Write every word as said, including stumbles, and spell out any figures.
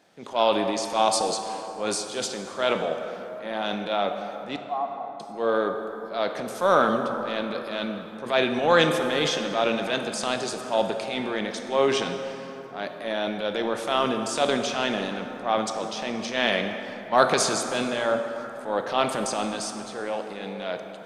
quality of these fossils was just incredible. And uh, these fossils were uh, confirmed and, and provided more information about an event that scientists have called the Cambrian explosion. Uh, and uh, they were found in southern China in a province called Chengjiang. Marcus has been there for a conference on this material in uh,